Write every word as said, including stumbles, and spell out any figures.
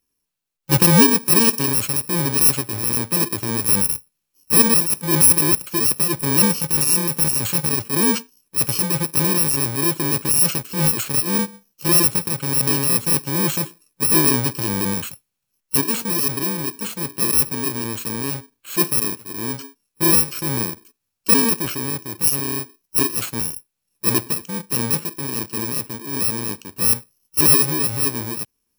لتمهيد الطريق إلى شيطان بدراسته وينطلق في المغامرة. يبدأ الأب بعض الوقت في إعطائكم لمحة عامة عن سفر الفروج، ويتحدث قليلا عن الظروف التي عاشت فيها إسرائيل خلال فترة ما بين وفاة يوسف وأول ذكر لموسى. الاسم العبري لقسم التوراة الذي نسميه سفر الفروج هو شموت. كلمة شموت تعني الأسماء، وبالتأكيد تنبثق من الكلمات الأولى من الكتاب التي هي هذه